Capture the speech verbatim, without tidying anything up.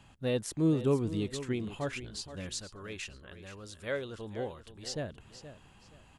They had smoothed over the extreme harshness of their separation, and there was very little more to be said.